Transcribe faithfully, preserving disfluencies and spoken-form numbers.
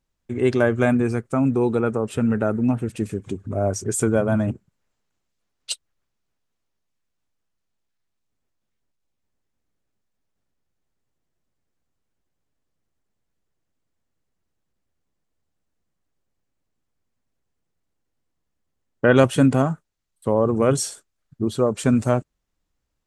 एक life line दे सकता हूँ, दो गलत ऑप्शन मिटा दूंगा, फिफ्टी फिफ्टी, बस इससे ज्यादा नहीं। पहला ऑप्शन था सौर वर्ष, दूसरा ऑप्शन था